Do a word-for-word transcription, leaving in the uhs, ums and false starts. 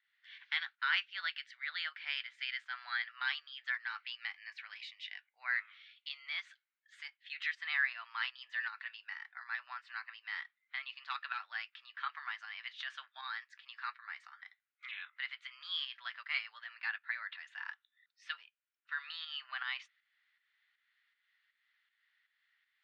And I feel like it's really okay to say to someone, my needs are not being met in this relationship, or in this future scenario, my needs are not going to be met, or my wants are not going to be met. And you can talk about, like, can you compromise on it? If it's just a want, can you compromise on it? Yeah. But if it's a need, like, okay, well, then we got to prioritize that. So it, for me, when I